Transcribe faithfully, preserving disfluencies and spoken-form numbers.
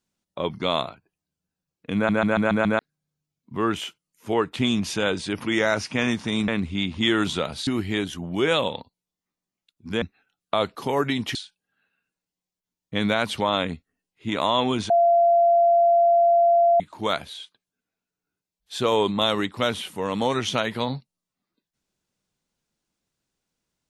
of God. And then, then, then, then, then, verse fourteen says, if we ask anything and he hears us to his will, then according to, and that's why he always requests. So my request for a motorcycle,